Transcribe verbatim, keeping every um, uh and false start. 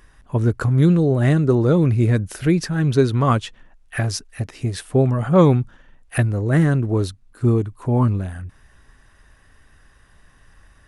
Of the communal land alone he had three times as much as at his former home, and the land was good corn land.